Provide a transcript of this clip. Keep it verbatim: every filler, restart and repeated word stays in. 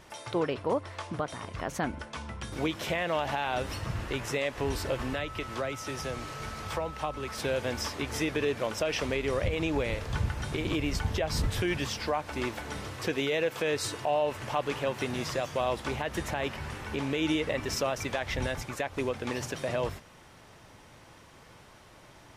तोडेको बताएका छन्। We cannot have examples of naked racism from public servants exhibited on social media or anywhere. It is just too destructive to the edifice of public health in New South Wales. We had to take immediate and decisive action. That's exactly what the Minister for Health